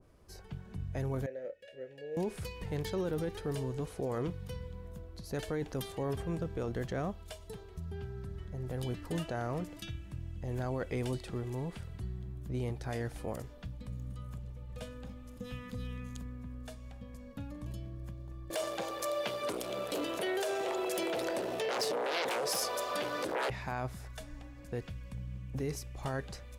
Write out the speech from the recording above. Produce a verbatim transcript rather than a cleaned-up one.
And we're gonna remove, pinch a little bit to remove the form, to separate the form from the builder gel. And then we pull down, and now we're able to remove the entire form. As you notice, I have the, this part